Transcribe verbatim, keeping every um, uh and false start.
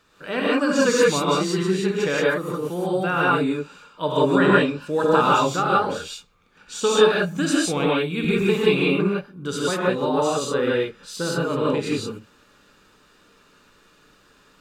And within six months, he received a check for the full value of the ring, four thousand dollars. So at this point, you'd be thinking, despite the loss of, say, seven little pieces of